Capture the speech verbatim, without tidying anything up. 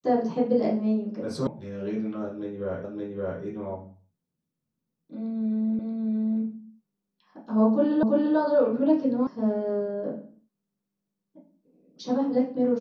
أنت بتحب الألماني وكده. بس هو يعني غير النوع الألماني بقى الألماني بقى إيه نوعه؟ إمم، هو كل كل اللي أقدر أقوله لك إن هو آآ شبه black mirror